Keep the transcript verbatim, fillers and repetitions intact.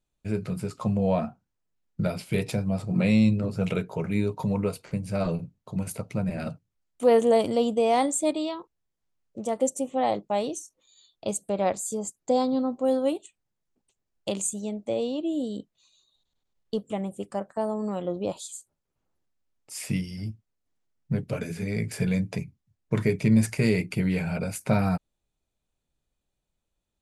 Entonces, ¿cómo va? Las fechas más o menos, el recorrido, ¿cómo lo has pensado? ¿Cómo está planeado? Pues la, la ideal sería, ya que estoy fuera del país, esperar. Si este año no puedo ir, el siguiente ir y, y planificar cada uno de los viajes. Sí, me parece excelente, porque tienes que, que viajar hasta